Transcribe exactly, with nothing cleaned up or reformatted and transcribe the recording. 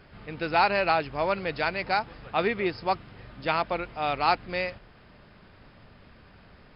इंतजार है राजभवन में जाने का। अभी भी इस वक्त जहां पर रात में